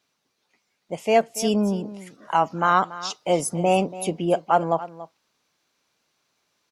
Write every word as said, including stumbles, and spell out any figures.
The thirteenth of March is meant to be unlucky.